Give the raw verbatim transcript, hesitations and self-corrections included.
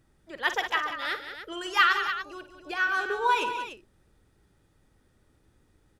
หยุดราชการนะรู้หรือยังหยุดยาวด้วย